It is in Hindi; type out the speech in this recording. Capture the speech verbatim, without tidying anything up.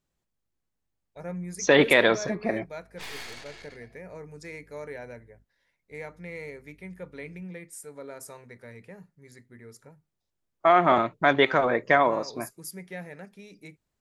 और हम म्यूजिक सही कह प्लेलिस्ट के रहे हो, बारे सही कह रहे में हो। बात करते थे बात कर रहे थे, और मुझे एक और याद आ गया। ये आपने वीकेंड का ब्लाइंडिंग लाइट्स वाला सॉन्ग देखा है क्या, म्यूजिक वीडियोस का? हाँ हाँ, मैं देखा हुआ है, क्या हुआ हाँ, उसमें? उस उसमें क्या है ना कि एक